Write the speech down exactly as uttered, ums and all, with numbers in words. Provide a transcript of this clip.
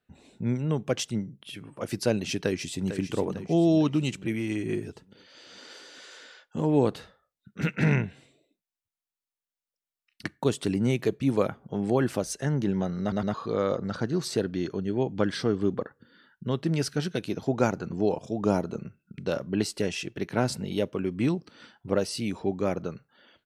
Ну, почти официально считающийся нефильтрованным. О, Дунич, привет. Вот. Костя, линейка пива Вольфас Энгельман на, на, на, находил в Сербии, у него большой выбор. Но ты мне скажи какие-то. Хугарден, во, Хугарден. Да, блестящий, прекрасный. Я полюбил в России Хугарден.